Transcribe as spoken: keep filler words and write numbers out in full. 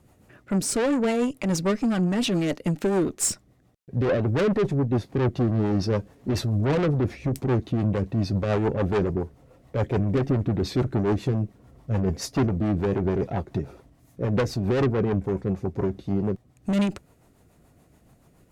from soy whey and is working on measuring it in foods. The advantage with this protein is uh, it's one of the few proteins that is bioavailable, that can get into the circulation and then still be very, very active. And that's very, very important for protein. Many